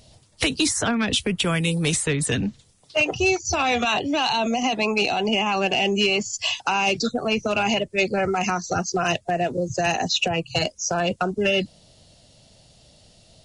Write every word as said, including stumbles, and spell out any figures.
Thank you so much for joining me, Susan. Thank you so much for um, having me on here, Helen. And yes, I definitely thought I had a burglar in my house last night, but it was uh, a stray cat. So I'm good.